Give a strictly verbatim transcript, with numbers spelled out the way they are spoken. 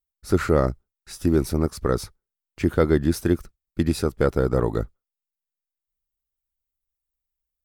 США, Стивенсон-экспресс, Чикаго-Дистрикт, пятьдесят пятая дорога.